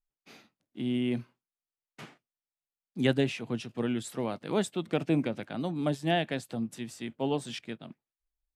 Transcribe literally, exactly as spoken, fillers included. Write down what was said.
І я дещо хочу проілюструвати. Ось тут картинка така. Ну, мазня якась там, ці всі полосочки там.